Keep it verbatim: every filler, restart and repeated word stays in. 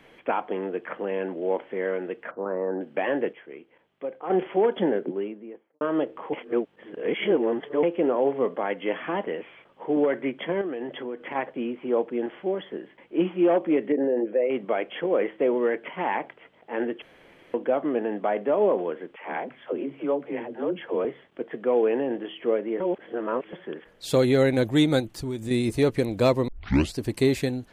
stopping the clan warfare and the clan banditry. But unfortunately, the Islamic court, Islam, is still taken over by jihadists who are determined to attack the Ethiopian forces. Ethiopia didn't invade by choice. They were attacked, and the government in Baidoa was attacked, so Ethiopia had no choice but to go in and destroy the forces. So you're in agreement with the Ethiopian government justification